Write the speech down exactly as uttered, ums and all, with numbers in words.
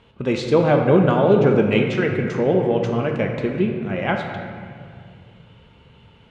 Would they still have no knowledge of the nature and control of ultronic activity? I asked.